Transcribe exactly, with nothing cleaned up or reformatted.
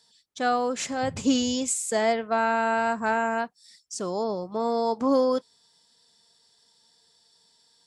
चौषधी सर्वाः सोमो भूत्